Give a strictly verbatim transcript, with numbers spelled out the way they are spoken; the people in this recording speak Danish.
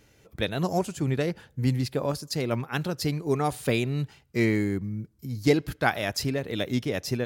blandt andet autotune i dag, men vi skal også tale om andre ting under fanen. Øh, hjælp, der er tilladt eller ikke er tilladt